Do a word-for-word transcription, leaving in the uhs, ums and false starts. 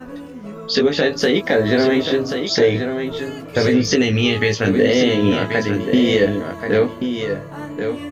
Você gostar disso aí, cara? Geralmente, não sei. Sei. Geralmente, talvez no cineminha, às vezes também, academia, entendeu? Entendeu?